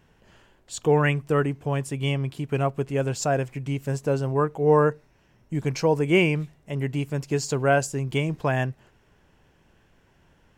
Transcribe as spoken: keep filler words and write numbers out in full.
scoring thirty points a game and keeping up with the other side if your defense doesn't work, or you control the game and your defense gets to rest and game plan